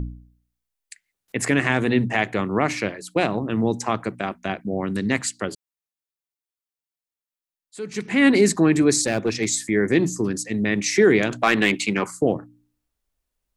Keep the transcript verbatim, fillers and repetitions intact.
It's going to have an impact on Russia as well, and we'll talk about that more in the next presentation. So Japan is going to establish a sphere of influence in Manchuria by nineteen oh four.